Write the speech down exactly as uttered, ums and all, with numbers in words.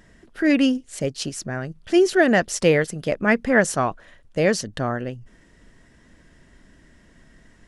"Prudy," said she, smiling, "please run upstairs and get my parasol. There's a darling."